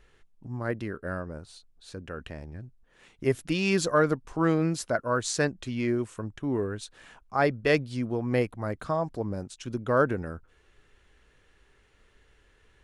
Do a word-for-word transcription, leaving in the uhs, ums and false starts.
"My dear Aramis," said D'Artagnan, "if these are the prunes that are sent to you from Tours, I beg you will make my compliments to the gardener."